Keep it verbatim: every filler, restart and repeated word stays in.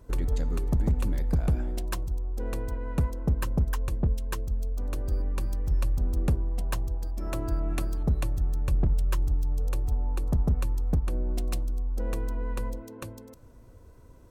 Predictable Beatmaker.